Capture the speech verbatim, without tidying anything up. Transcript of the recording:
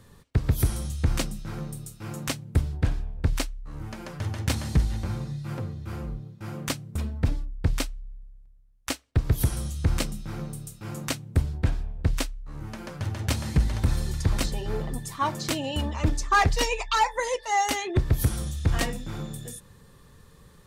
I'm touching, I'm touching everything! I'm just